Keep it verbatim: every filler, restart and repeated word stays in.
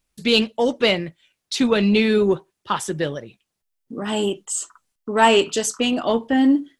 being open to a new possibility. Right. Right. Just being open